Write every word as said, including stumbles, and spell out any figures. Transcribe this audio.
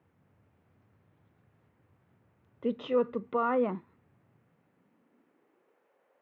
ты че тупая